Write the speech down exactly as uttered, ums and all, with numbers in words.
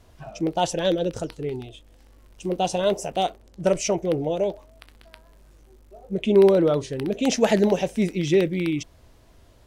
ثمنطاش عام عاد دخلت ترينيج، ثمنطاش عام تسعطاش ضربت الشامبيون د ماروك، ما كاين والو عاوتاني، ما كاينش واحد المحفز ايجابي.